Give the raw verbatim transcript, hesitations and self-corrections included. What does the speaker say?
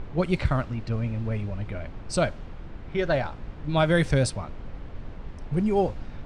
what you're currently doing and where you want to go. So here they are. My very first one. When you're